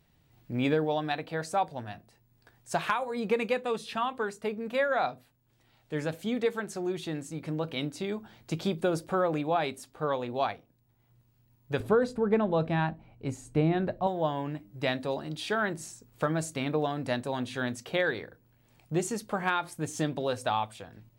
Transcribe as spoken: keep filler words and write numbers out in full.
Neither will a Medicare supplement. So how are you going to get those chompers taken care of? There's a few different solutions you can look into to keep those pearly whites pearly white. The first we're going to look at is standalone dental insurance from a standalone dental insurance carrier. This is perhaps the simplest option.